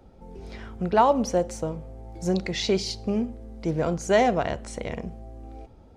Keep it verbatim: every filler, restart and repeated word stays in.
Und Glaubenssätze sind Geschichten, die wir uns selber erzählen.